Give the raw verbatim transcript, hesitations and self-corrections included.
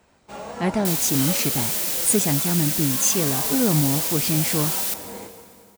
而到了启蒙时代，思想家们摒弃了恶魔附身说，